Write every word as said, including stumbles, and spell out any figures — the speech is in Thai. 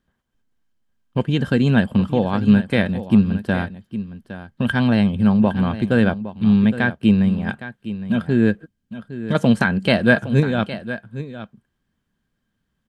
เพราะพี่เคยได้ยินหลายคนเขาบอกว่าเนื้อแกะเนี่ยกลิ่นมันจะค่อนข้างแรงอย่างที่น้องบอกเนาะพี่ก็เลยแบบอืมไม่กล้ากินอะไรอย่างเงี้ยก็คือก็สงสารแกะด้วยเฮ้ยแบบ